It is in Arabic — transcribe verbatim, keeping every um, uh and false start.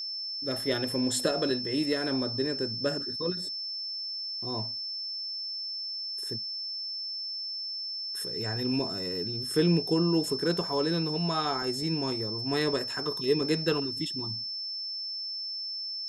ده في يعني في المستقبل البعيد، يعني اما الدنيا تتبهدل خالص. اه. في في- يعني الم... الفيلم كله فكرته حوالين ان هم عايزين ميه، الميه بقت حاجه قيمه جدا ومفيش ميه.